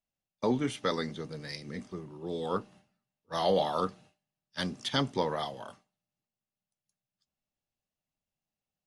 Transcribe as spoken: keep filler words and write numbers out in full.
Older spellings of the name include Roar, Rawar, and Templorauer.